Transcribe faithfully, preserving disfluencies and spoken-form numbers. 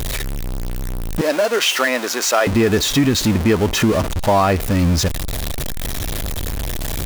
Another strand is this idea that students need to be able to apply things.